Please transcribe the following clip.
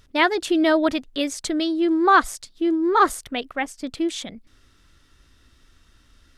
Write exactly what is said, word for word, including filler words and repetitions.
Now that you know what it is to me, you must, you must make restitution.